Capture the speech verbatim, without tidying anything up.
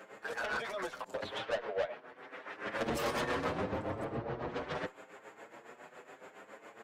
Hunting them is let's strike away.